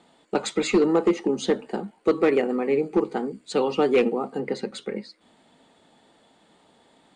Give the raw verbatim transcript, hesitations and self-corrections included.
L'expressió d'un mateix concepte pot variar de manera important segons la llengua en què s'expressa.